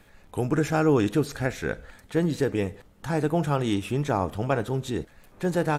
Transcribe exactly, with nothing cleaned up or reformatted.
恐怖的杀戮也就此开始。珍妮这边，她也在工厂里寻找同伴的踪迹。正在她